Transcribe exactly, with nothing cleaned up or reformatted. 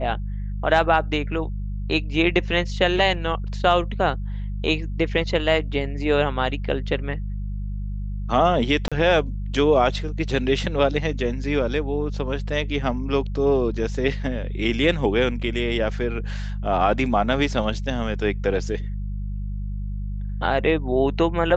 आया। और अब आप देख लो, एक ये डिफरेंस चल रहा है नॉर्थ साउथ का, एक डिफरेंस चल रहा है जेनजी और हमारी कल्चर में। हाँ ये तो है। अब जो आजकल की जनरेशन वाले हैं, जेनजी वाले, वो समझते हैं कि हम लोग तो जैसे एलियन हो गए उनके लिए, या फिर आदि मानव ही समझते हैं हमें तो एक तरह से। अरे वो तो मतलब